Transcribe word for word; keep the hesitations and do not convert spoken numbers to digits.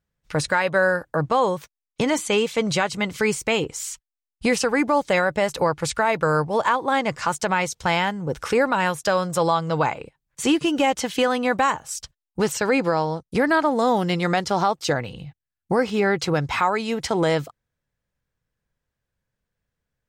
prescriber, or both in a safe and judgment-free space. Your Cerebral therapist or prescriber will outline a customized plan with clear milestones along the way, so you can get to feeling your best. With Cerebral, you're not alone in your mental health journey. We're here to empower you to live